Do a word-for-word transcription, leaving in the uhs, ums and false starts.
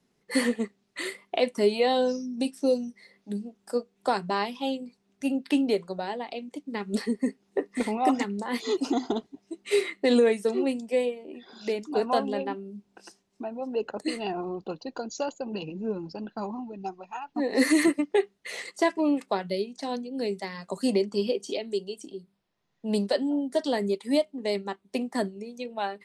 Em thấy, ơ, Bích Phương đúng c quả bà ấy hay kinh kinh điển của bà ấy là "Em thích nằm." Đúng Cứ rồi. nằm mãi. Lười giống mình ghê, đến Mà cuối tuần mong là đến nằm. mai mốt biết có khi nào tổ chức concert xong để cái giường sân khấu không vừa nằm vừa hát không? Chắc quả đấy cho những người già, có khi đến thế hệ chị em mình ấy chị, mình vẫn rất là nhiệt huyết về mặt tinh thần ấy, nhưng mà